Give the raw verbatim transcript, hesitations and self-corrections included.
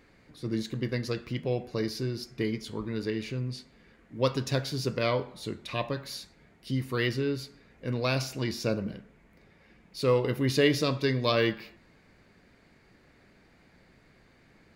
So these could be things like people, places, dates, organizations, what the text is about, so topics, key phrases, and lastly, sentiment. So if we say something like,